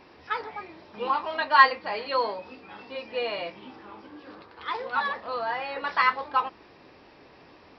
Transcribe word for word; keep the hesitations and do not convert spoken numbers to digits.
Kung akong nagalit sa iyo, sige. Kung ako, oh, ay matakot ka.